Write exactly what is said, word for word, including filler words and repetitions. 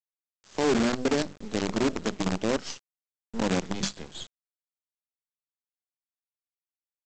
Fou membre del grup de pintors modernistes.